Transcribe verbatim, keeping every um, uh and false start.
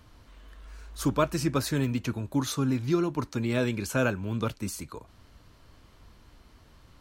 Su participación en dicho concurso le dio la oportunidad de ingresar al mundo artístico.